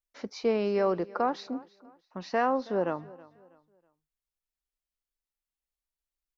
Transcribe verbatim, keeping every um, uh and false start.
fertsjinje jo de kosten fansels werom.